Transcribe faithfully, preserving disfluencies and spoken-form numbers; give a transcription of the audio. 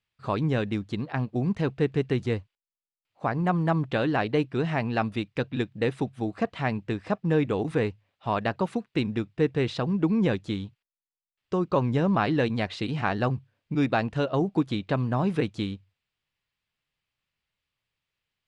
khỏi nhờ điều chỉnh ăn uống theo pê pê tê giê. Khoảng năm năm trở lại đây cửa hàng làm việc cật lực để phục vụ khách hàng từ khắp nơi đổ về, họ đã có phúc tìm được pê pê sống đúng nhờ chị. Tôi còn nhớ mãi lời nhạc sĩ Hạ Long, người bạn thơ ấu của chị Trâm nói về chị.